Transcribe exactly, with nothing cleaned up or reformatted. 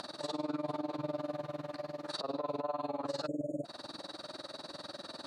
صلى الله وسلم